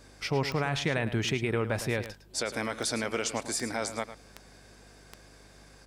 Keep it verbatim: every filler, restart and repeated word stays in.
sorsolás jelentőségéről beszélt. Szeretném megköszönni a Vörösmarty Színháznak,